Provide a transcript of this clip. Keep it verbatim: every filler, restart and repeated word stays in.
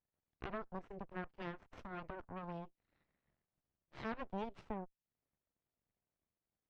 I don't listen to podcasts, so I don't really have a gauge for